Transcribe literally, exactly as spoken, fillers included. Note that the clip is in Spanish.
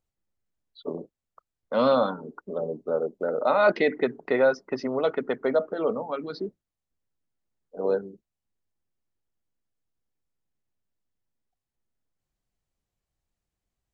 So- ah, claro, claro, claro. Ah, que, que, que, gas- que simula que te pega pelo, ¿no? Algo así. Pero bueno,